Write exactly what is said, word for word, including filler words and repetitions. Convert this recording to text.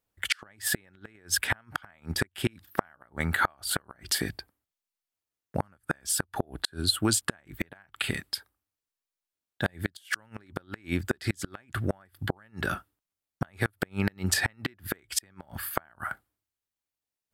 Tracy and Leah's campaign to keep Farrow incarcerated. One of their supporters was David Atkitt. David strongly believed that his late wife Brenda may have been an intended victim of Farrow.